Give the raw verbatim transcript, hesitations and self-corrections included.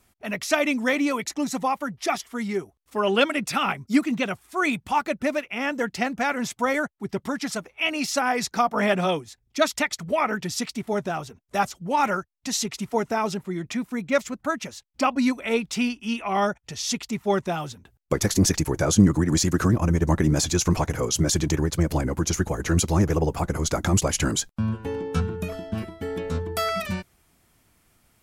An exciting radio-exclusive offer just for you. For a limited time, you can get a free pocket pivot and their ten-pattern sprayer with the purchase of any size Copperhead hose. Just text WATER to sixty-four thousand. That's WATER to sixty-four thousand for your two free gifts with purchase. W A T E R to sixty-four thousand. By texting sixty-four thousand, you agree to receive recurring automated marketing messages from Pocket Hose. Message and data rates may apply. No purchase required. Terms apply. Available at pocket hose dot com slash terms.